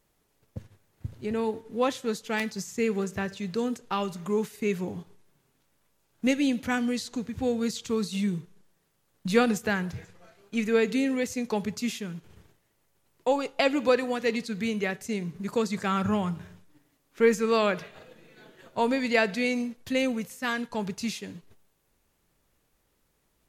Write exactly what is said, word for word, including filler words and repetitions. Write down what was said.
You know, what she was trying to say was that you don't outgrow favor. Maybe in primary school, people always chose you. Do you understand? If they were doing racing competition, always, everybody wanted you to be in their team because you can run. Praise the Lord. Or maybe they are doing playing with sand competition.